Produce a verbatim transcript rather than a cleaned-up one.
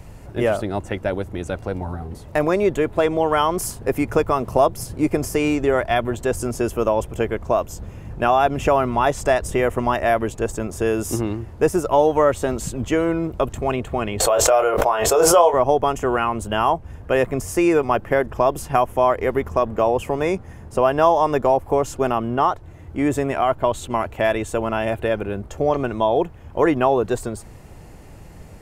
Interesting, yeah. I'll take that with me as I play more rounds. And when you do play more rounds, if you click on clubs, you can see your average distances for those particular clubs. Now I'm showing my stats here for my average distances. Mm-hmm. This is over since June of twenty twenty, so I started applying. So this is over a whole bunch of rounds now, but you can see that my paired clubs, how far every club goes for me. So I know on the golf course when I'm not using the Arccos Smart Caddy, so when I have to have it in tournament mode, I already know the distance